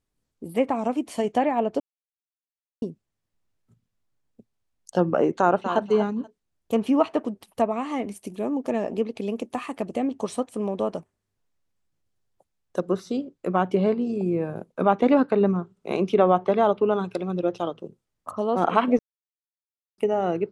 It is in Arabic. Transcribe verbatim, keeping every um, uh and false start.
ازاي تعرفي تسيطري على طفل؟ طب تعرفي حد يعني؟ كان في واحده كنت متابعاها على الانستجرام، ممكن اجيب لك اللينك بتاعها، كانت بتعمل كورسات في الموضوع ده. طب بصي ابعتيها لي ابعتيها لي وهكلمها، يعني انتي لو بعتيها لي على طول انا هكلمها دلوقتي على طول. خلاص هحجز كده. جبت